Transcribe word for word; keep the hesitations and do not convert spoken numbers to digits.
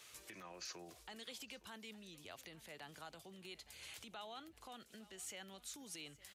Genau so. Eine richtige Pandemie, die auf den Feldern gerade rumgeht. Die Bauern konnten bisher nur zusehen.